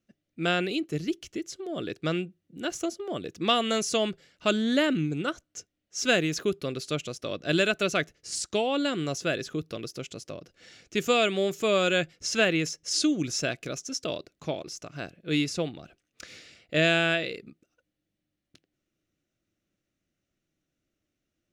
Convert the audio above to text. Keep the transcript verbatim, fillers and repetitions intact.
Men inte riktigt som vanligt, men nästan som vanligt. Mannen som har lämnat Sveriges sjuttonde största stad, eller rättare sagt ska lämna Sveriges sjuttonde största stad, till förmån för eh, Sveriges solsäkraste stad, Karlstad, här i sommar. Eh,